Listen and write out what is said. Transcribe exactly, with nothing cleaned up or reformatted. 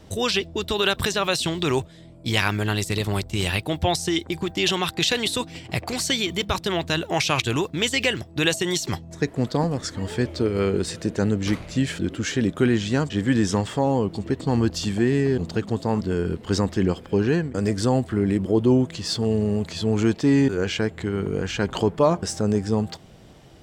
projet autour de la préservation de l'eau. Hier à Melun, les élèves ont été récompensés. Écoutez Jean-Marc Chanusso, conseiller départemental en charge de l'eau, mais également de l'assainissement. Très content parce qu'en fait, euh, c'était un objectif de toucher les collégiens. J'ai vu des enfants euh, complètement motivés, très contents de présenter leur projet. Un exemple, les brodos qui sont, qui sont jetés à chaque, euh, à chaque repas. C'est un exemple